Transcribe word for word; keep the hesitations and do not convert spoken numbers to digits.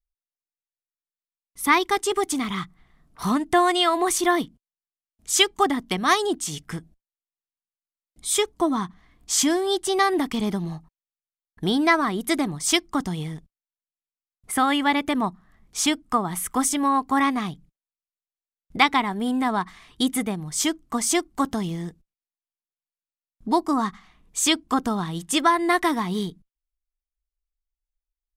サイカチブチなら本当に面白い。シュッコだって毎日行く。シュッコは春一なんだけれども、みんなはいつでもシュッコと言う。そう言われてもシュッコは少しも怒らない。だからみんなはいつでもシュッコシュッコと言う。僕はシュッコとは一番仲がいい。